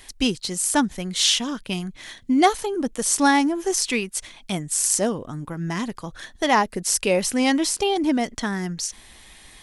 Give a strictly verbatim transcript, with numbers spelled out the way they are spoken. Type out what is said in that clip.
Speech is something shocking, nothing but the slang of the streets, and so ungrammatical that I could scarcely understand him at times.